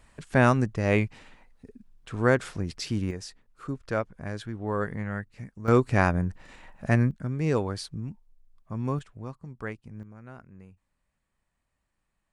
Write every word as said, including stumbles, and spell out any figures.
It found the day dreadfully tedious, cooped up as we were in our ca- low cabin, and a meal was m- a most welcome break in the monotony.